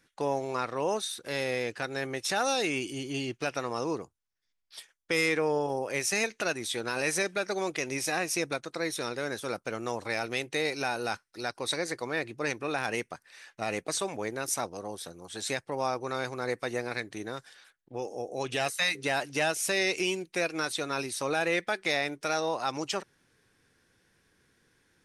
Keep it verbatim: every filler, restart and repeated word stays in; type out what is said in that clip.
con arroz, eh, carne mechada y, y- y plátano maduro. Pero ese es el tradicional, ese es el plato como quien dice, ay, sí, el plato tradicional de Venezuela, pero no, realmente la, la, las cosas que se comen aquí, por ejemplo, las arepas. Las arepas son buenas, sabrosas. No sé si has probado alguna vez una arepa allá en Argentina o, o- o ya se, ya, ya se internacionalizó la arepa que ha entrado a muchos.